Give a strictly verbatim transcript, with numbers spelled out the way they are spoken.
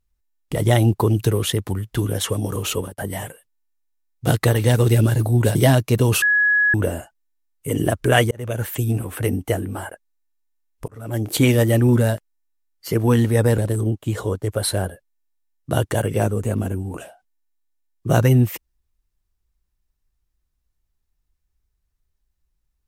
que allá encontró sepultura su amoroso batallar. Va cargado de amargura, ya quedó su dura en la playa de Barcino frente al mar. Por la manchega llanura se vuelve a ver a Don Quijote pasar. Va cargado de amargura, va vencido.